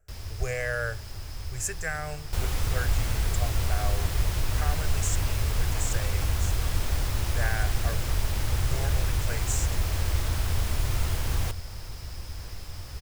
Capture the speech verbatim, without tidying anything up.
where we sit down with the clergy to talk about commonly seen religious sayings that are normally placed